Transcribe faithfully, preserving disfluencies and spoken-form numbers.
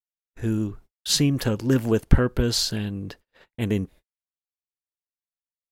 who seem to live with purpose and and in